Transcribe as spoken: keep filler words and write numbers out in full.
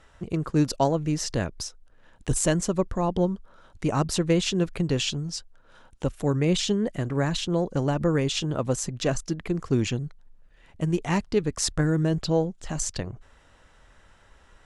includes all of these steps: the sense of a problem, the observation of conditions, the formation and rational elaboration of a suggested conclusion, and the active experimental testing.